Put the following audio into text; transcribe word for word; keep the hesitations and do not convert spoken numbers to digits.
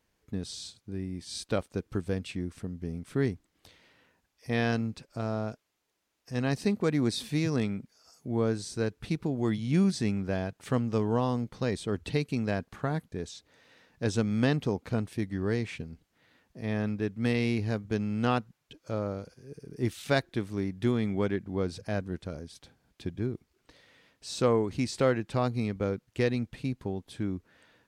the stuff that prevents you from being free. And uh, and I think what he was feeling was that people were using that from the wrong place, or taking that practice as a mental configuration, and it may have been not uh, effectively doing what it was advertised to do. So he started talking about getting people to